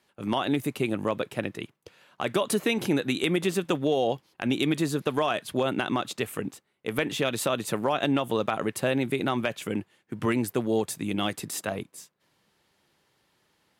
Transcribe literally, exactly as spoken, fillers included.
of Martin Luther King and Robert Kennedy. I got to thinking that the images of the war and the images of the riots weren't that much different. Eventually, I decided to write a novel about a returning Vietnam veteran who brings the war to the United States.